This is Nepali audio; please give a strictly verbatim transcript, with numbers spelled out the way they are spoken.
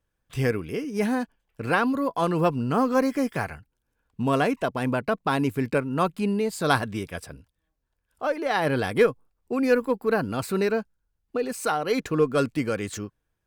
तिनीहरूले यहाँ राम्रो अनुभव नगरेकै कारण मलाई तपाईँबाट पानी फिल्टर नकिन्ने सल्लाह दिएका छन्। अहिले आएर लाग्यो उनीहरूको कुरा नसुनेर मैले साह्रै ठुलो गल्ती गरेछु।